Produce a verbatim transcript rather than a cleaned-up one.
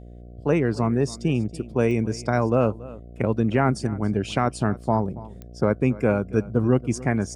players on this team to play in the style of Keldon Johnson when their shots aren't falling. So I think uh, the, the rookies kind of